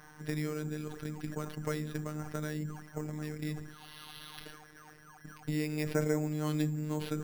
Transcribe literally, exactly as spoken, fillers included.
interiores de los treinta y cuatro países van a estar ahí, por la mayoría. Y en esas reuniones no se